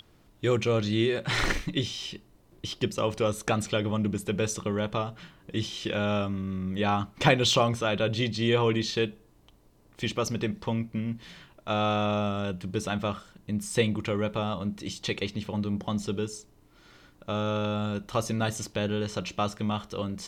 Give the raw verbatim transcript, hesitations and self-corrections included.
Yo, Georgie, ich, ich geb's auf, du hast ganz klar gewonnen, du bist der bessere Rapper. Ich, ähm, ja, keine Chance, Alter. G G, holy shit. Viel Spaß mit den Punkten. Äh, du bist einfach insane guter Rapper und ich check echt nicht, warum du im Bronze bist. Äh, trotzdem nices Battle, es hat Spaß gemacht und